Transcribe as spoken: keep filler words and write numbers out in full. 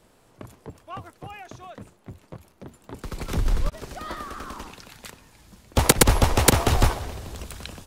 Brauche Feuerschutz!